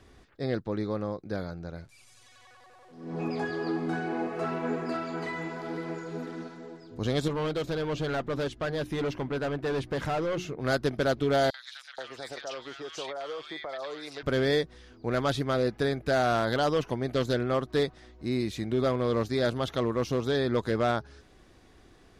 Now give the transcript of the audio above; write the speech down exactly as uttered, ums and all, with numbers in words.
en el polígono de Agándara. Pues en estos momentos tenemos en la Plaza de España cielos completamente despejados, una temperatura que se acerca a los dieciocho grados y para hoy prevé una máxima de treinta grados con vientos del norte y sin duda uno de los días más calurosos de lo que va